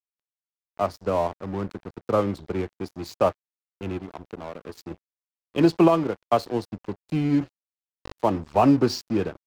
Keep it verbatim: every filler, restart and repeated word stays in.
as daar 'n moontlike vertrouensbreuk tussen die stad en hierdie amptenare is nie. En dit is belangrik as ons die kultuur van wanbesteding